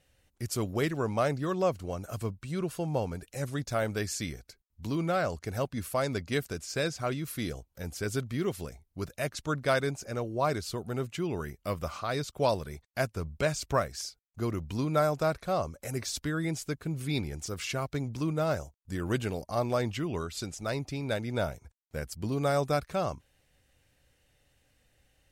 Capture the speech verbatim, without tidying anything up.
It's a way to remind your loved one of a beautiful moment every time they see it. Blue Nile can help you find the gift that says how you feel and says it beautifully, with expert guidance and a wide assortment of jewelry of the highest quality at the best price. Go to blue nile dot com and experience the convenience of shopping Blue Nile, the original online jeweler since nineteen ninety-nine. That's blue nile dot com.